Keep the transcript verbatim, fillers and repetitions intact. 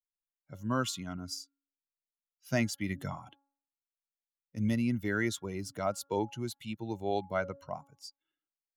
have mercy on us. Thanks be to God. In many and various ways, God spoke to his people of old by the prophets.